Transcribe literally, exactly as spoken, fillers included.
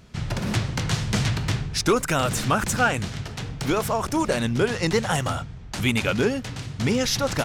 Stuttgart macht's rein. Wirf auch du deinen Müll in den Eimer. Weniger Müll, mehr Stuttgart.